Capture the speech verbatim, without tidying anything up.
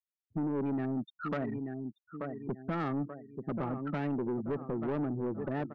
nineteen eighty-nine's Craig. The song is about trying to resist a woman who is bad